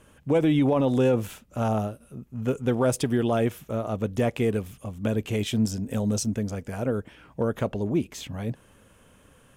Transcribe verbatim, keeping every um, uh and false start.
whether you want to live uh, the the rest of your life uh, of a decade of, of medications and illness and things like that, or or a couple of weeks, right?